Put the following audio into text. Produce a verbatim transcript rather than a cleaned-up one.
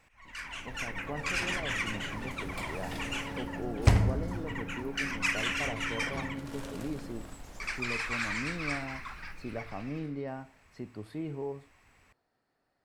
O sea, ¿cuál sería la definición de felicidad? O, o- o cuál es el objetivo como tal para ser realmente feliz. Si, si la economía, si la familia, si tus hijos.